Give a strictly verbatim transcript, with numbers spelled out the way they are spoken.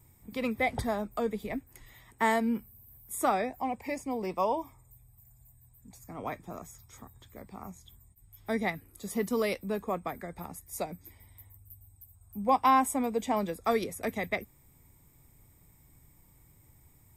getting back to over here. Um, so on a personal level, I'm just going to wait for this truck to go past. Okay, just had to let the quad bike go past. So what are some of the challenges? Oh yes, okay, back.